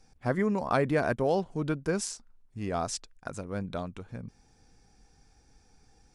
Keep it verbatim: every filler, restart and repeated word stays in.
"Have you no idea at all who did this?" he asked as I went down to him.